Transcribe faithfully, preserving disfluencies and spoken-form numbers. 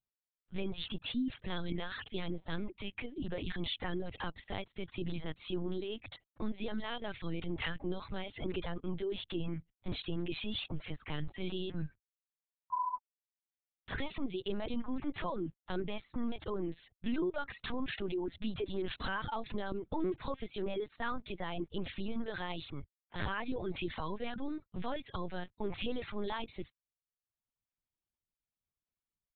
Wenn sich die tiefblaue Nacht wie eine Samtdecke über ihren Standort abseits der Zivilisation legt und Sie am Lagerfeuer den Tag nochmals in Gedanken durchgehen, entstehen Geschichten fürs ganze Leben. Treffen Sie immer den guten Ton, am besten mit uns. Bluebox Tonstudios bietet Ihnen Sprachaufnahmen und professionelles Sounddesign in vielen Bereichen. Radio- und T V-Werbung, Voice-Over und Telefon-Live-System.